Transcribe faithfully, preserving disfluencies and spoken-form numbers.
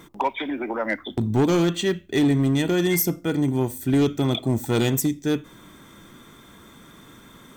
готвени за голямия клуб. Отбора вече елиминира един съперник в лигата на конференциите.